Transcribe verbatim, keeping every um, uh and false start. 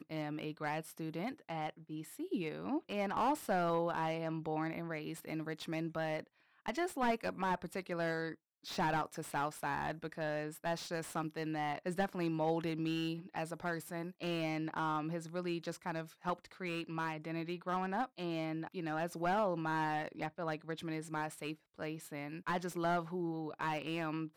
am a grad student at V C U. And also, I am born and raised in Richmond, but I just like my particular shout out to Southside because that's just something that has definitely molded me as a person and um, has really just kind of helped create my identity growing up. And, you know, as well, my I feel like Richmond is my safe place and I just love who I am